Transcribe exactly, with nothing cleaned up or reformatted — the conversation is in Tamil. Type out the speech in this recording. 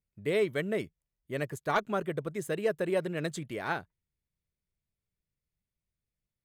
டேய் வெண்ணெய், எனக்கு ஸ்டாக் மார்கெட்ட பத்தி சரியா தெரியாதுன்னு நனைச்சுக்கிட்டியா?